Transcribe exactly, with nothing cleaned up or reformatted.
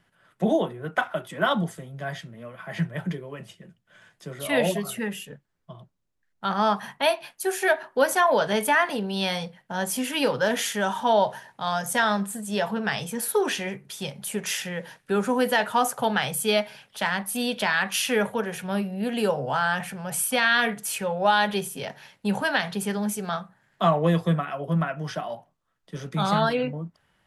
不过我觉得大绝大部分应该是没有，还是没有这个问题的，就是确实偶尔确实。啊。哦，哎，就是我想我在家里面，呃，其实有的时候，呃，像自己也会买一些速食品去吃，比如说会在 Costco 买一些炸鸡、炸翅或者什么鱼柳啊、什么虾球啊这些，你会买这些东西吗？啊，我也会买，我会买不少，就是冰箱哦，因为里面我